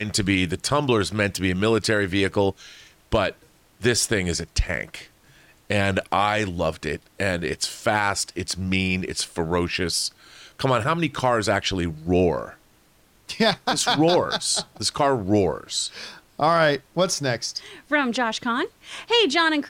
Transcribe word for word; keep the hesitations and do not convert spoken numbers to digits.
to be, the Tumbler is meant to be a military vehicle, but this thing is a tank. And I loved it. And it's fast, it's mean, it's ferocious. Come on, how many cars actually roar? Yeah. This roars. This car roars. All right, what's next? From Josh Kahn. Hey, John and